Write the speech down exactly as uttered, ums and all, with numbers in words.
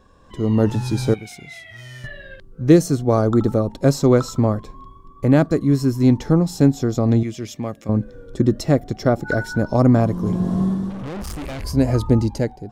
to emergency services. This is why we developed S O S Smart, an app that uses the internal sensors on the user's smartphone to detect a traffic accident automatically. Once the accident has been detected,